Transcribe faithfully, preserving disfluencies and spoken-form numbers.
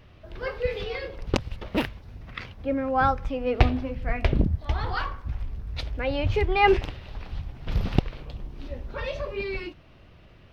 What's your name? Gamer Wild T V one two three. What? My YouTube name?